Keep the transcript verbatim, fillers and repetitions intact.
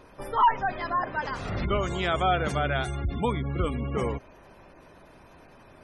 Soy Doña Bárbara. Doña Bárbara, muy pronto.